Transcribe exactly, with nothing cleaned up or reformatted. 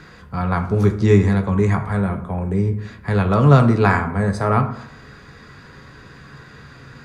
à, làm công việc gì, hay là còn đi học, hay là còn đi hay là lớn lên đi làm, hay là sau đó.